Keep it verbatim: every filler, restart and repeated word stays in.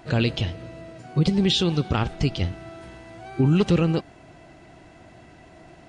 കളിക്കാൻ, ഒരു നിമിഷം ഒന്ന് പ്രാർത്ഥിക്കാൻ, ഉള്ളു തുറന്ന്